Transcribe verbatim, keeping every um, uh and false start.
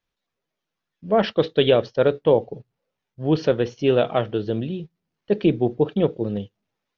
Важко стояв серед току, вуса висіли аж до землі, такий був похнюплений.